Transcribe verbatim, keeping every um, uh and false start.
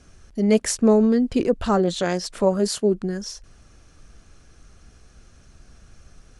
The next moment he apologized for his rudeness.